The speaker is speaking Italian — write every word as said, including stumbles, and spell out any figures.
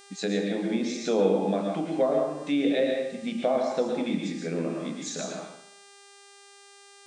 pizzeria che ho visto, ma tu quanti etti di pasta utilizzi per una pizza?